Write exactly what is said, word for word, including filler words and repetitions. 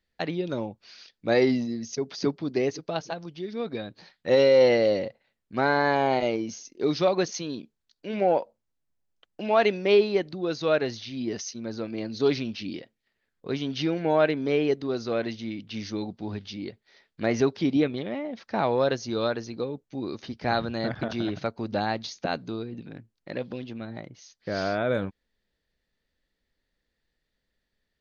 Faria não. Mas se eu, se eu pudesse, eu passava o dia jogando. É, mas eu jogo assim, uma, uma hora e meia, duas horas dia, assim, mais ou menos, hoje em dia. Hoje em dia, uma hora e meia, duas horas de, de jogo por dia. Mas eu queria mesmo é ficar horas e horas, igual eu pu- eu ficava na época de faculdade, está doido, mano. Era bom demais. Cara,